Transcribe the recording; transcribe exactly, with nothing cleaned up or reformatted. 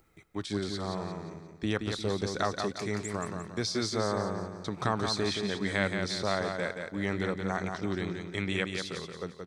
which is um, the episode this outtake came from. This is uh, some conversation that we had on the side that we ended up not including in the episode. But